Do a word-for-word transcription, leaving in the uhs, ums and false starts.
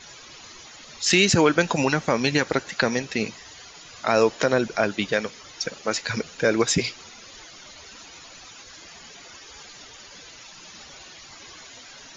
Sí, se vuelven como una familia prácticamente. Adoptan al, al villano. O sea, básicamente algo así.